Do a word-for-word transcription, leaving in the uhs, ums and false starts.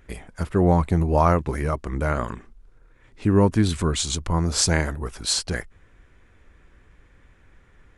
After walking wildly up and down, he wrote these verses upon the sand with his stick.